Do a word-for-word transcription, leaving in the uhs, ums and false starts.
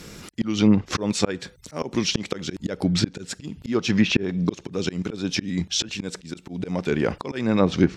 Illusion Frontside, a oprócz nich także Jakub Zytecki i oczywiście gospodarze imprezy, czyli szczecinecki zespół Demateria. Kolejne nazwy